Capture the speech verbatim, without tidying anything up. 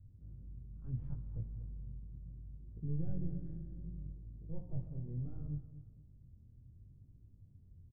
عن حقه. لذلك وقف الإمام